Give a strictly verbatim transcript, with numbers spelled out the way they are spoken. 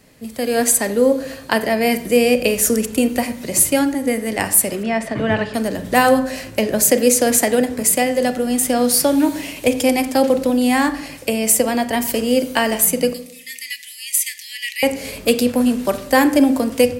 El Ministerio de Salud, a través de eh, sus distintas expresiones, desde la Seremía de Salud de la región de Los Lagos, eh, los servicios de salud en especial de la provincia de Osorno, es que en esta oportunidad eh, se van a transferir a las siete comunas de la provincia, a toda la red, equipos importantes en un contexto